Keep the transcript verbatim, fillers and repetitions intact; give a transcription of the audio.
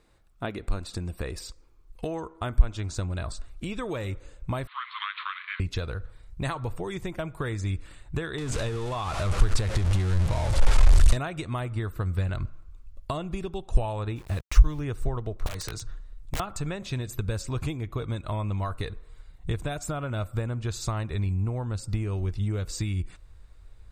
I get punched in the face. Or I'm punching someone else. Either way, my friends and I try to hit each other. Now, before you think I'm crazy, there is a lot of protective gear involved. And I get my gear from Venom. Unbeatable quality at truly affordable prices. Not to mention it's the best looking equipment on the market. If that's not enough, Venom just signed an enormous deal with U F C